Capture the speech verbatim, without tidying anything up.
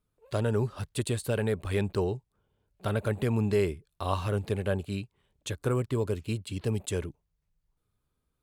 తనను హత్య చేస్తారనే భయంతో తనకంటే ముందే ఆహారం తినడానికి చక్రవర్తి ఒకరికి జీతం ఇచ్చారు.